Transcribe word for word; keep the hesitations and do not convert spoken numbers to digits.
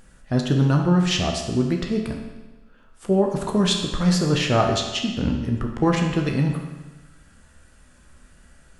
as to the number of shots that would be taken. For, of course, the price of a shot is cheapened in proportion to the increase.